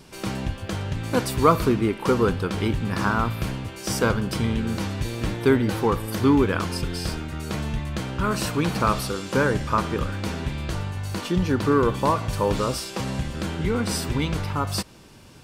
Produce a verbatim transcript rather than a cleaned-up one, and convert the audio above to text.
That's roughly the equivalent of eight and a half, seventeen, and thirty-four fluid ounces. Our swing tops are very popular. Ginger Brewer Hawk told us, your swing tops